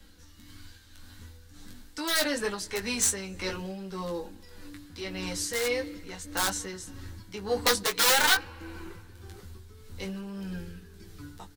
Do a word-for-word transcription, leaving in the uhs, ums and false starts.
Tú eres de los que dicen que el mundo tiene sed y hasta haces dibujos de guerra en un